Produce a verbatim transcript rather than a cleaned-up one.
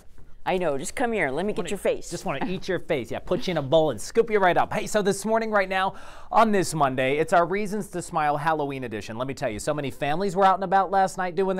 I know, just come here. Let me get your face. Just want to eat your face. Yeah, put you in a bowl and scoop you right up. Hey, so this morning right now on this Monday, it's our Reasons to Smile Halloween edition. Let me tell you, so many families were out and about last night doing